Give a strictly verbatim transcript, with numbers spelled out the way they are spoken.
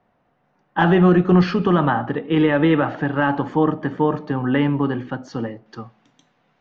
Avevo riconosciuto la madre e le aveva afferrato forte forte un lembo del fazzoletto.